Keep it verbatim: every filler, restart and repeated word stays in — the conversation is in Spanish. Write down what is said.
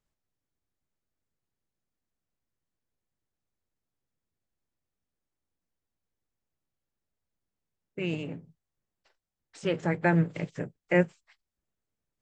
Sí, sí, exactamente. ex- Es